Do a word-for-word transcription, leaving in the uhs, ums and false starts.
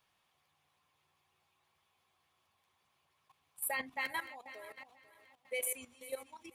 Santana Motor decidió modificar